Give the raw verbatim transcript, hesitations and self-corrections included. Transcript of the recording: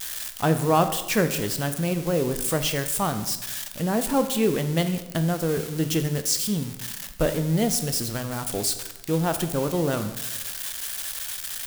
I've robbed churches, and I've made way with fresh air funds, and I've helped you in many another legitimate scheme. But in this, Missus Van Raffles, you'll have to go it alone.